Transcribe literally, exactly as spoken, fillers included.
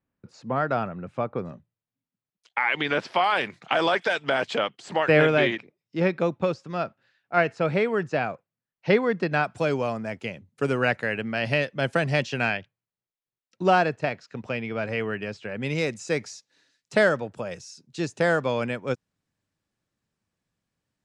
It's smart on him to fuck with him. I mean, that's fine. I like that matchup. Smart. They were like, beat. yeah, go post them up. All right, so Hayward's out. Hayward did not play well in that game, for the record. And my my friend Hench and I, a lot of texts complaining about Hayward yesterday. I mean, he had six terrible plays, just terrible, and it was